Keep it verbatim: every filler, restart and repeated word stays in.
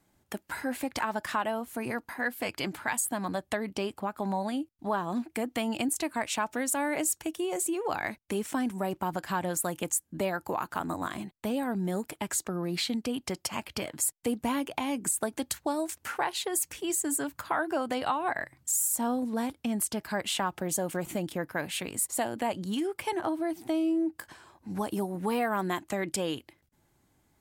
The perfect avocado for your perfect impress them on the third date guacamole? Well, good thing Instacart shoppers are as picky as you are. They find ripe avocados like it's their guac on the line. They are milk expiration date detectives. They bag eggs like the twelve precious pieces of cargo they are. So let Instacart shoppers overthink your groceries so that you can overthink what you'll wear on that third date.